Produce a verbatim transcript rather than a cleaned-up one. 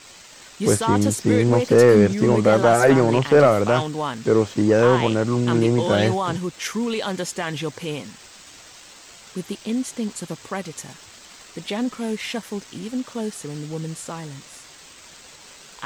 Pues sí, sí, no sé, ver si contrata a alguien o no sé, la verdad. Pero sí ya debo ponerle un límite a esto. With the instincts of a predator, the Jankro shuffled even closer in the woman's silence.